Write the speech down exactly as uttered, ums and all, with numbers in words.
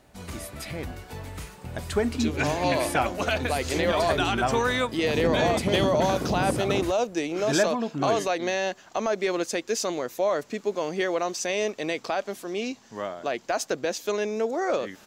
is ten. A twenty oh, son. Like, and they were all in the auditorium? Yeah, they were all they were all clapping. They loved it, you know. So I was like, man, I might be able to take this somewhere far. If people gonna hear what I'm saying and they clapping for me, right. like that's the best feeling in the world.